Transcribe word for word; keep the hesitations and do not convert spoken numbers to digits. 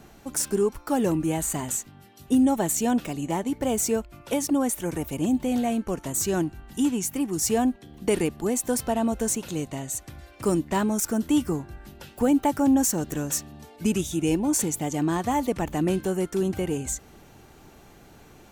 Fox Group Colombia S A S. Innovación, calidad y precio es nuestro referente en la importación y distribución de repuestos para motocicletas. Contamos contigo. Cuenta con nosotros. Dirigiremos esta llamada al departamento de tu interés.